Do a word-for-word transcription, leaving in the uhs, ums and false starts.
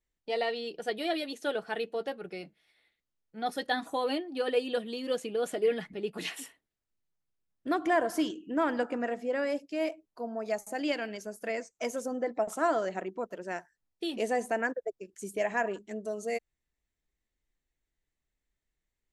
Ya la vi, o sea, yo ya había visto los Harry Potter porque no soy tan joven, yo leí los libros y luego salieron las películas. No, claro, sí. No, lo que me refiero es que como ya salieron esas tres, esas son del pasado de Harry Potter, o sea, Sí, esas están antes de que existiera Harry. Entonces,